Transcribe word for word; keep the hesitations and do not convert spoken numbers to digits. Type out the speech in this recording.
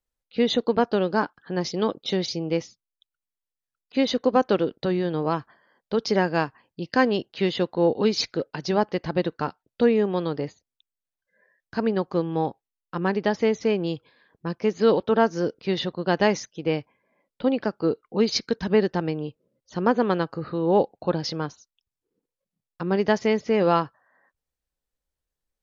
給食バトルが話の中心です。給食バトルというのは、どちらがいかに給食を美味しく味わって食べるかというものです。神野くんも甘利田先生に負けず劣らず給食が大好きで、とにかく美味しく食べるために様々な工夫を凝らします。甘利田先生は、